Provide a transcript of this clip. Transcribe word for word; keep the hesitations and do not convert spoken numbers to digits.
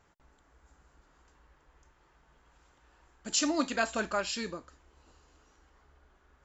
почему у тебя столько ошибок